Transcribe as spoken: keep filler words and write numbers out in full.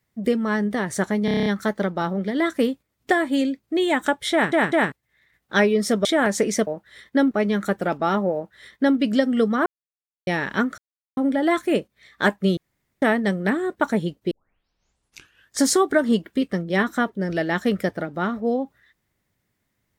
demanda sa kanyang katrabahong lalaki dahil niyakap siya. Ayon sa siya sa isa po ng kanyang katrabaho nang biglang lumapit niya ang katrabahong lalaki at niyakap siya ng napakahigpit. Sa sobrang higpit ng yakap ng lalaking katrabaho,